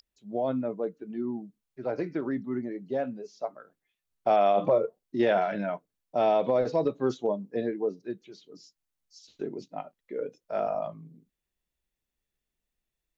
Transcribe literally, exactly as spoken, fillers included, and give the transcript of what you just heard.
it's one of like the new, because I think they're rebooting it again this summer. Uh, but yeah, I know. Uh, but I saw the first one and it was it just was it was not good. Um,